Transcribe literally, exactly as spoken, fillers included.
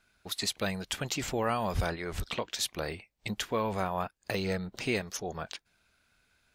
was displaying the twenty-four hour value of the clock display in twelve hour A M P M format.